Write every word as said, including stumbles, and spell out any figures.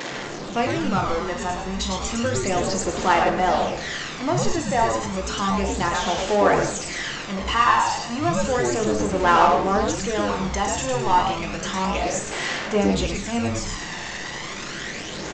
Viking Lumber lives on regional timber sales to supply the mill. Most of the sales are from the Tongass National Forest. In the past, the U S Forest Service has allowed large-scale industrial logging of the Tongass, damaging salmon